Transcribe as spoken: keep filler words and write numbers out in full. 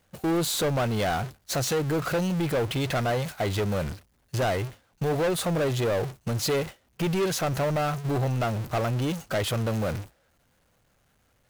उज-जमानीआ सासे गोख्रों बिगावथि थानाय आइजोमोन जाय मुगल साम्रायजोआव मोनसे गिदिर सानथावना बुहुमनां फालांगि गायसनदोंमोन।